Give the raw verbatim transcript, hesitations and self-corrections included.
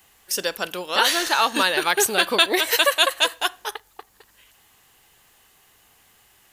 der Pandora. Da sollte auch mal ein Erwachsener gucken.